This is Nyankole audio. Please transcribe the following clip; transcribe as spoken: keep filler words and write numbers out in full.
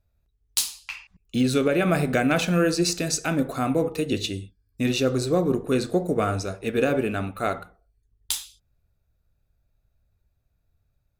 Izooba ry'amahega National Resistance Army kuhamba obutegyeki nirijaguzibwa buri kwezi kw'okubanza ebiro abiri na mukaaga.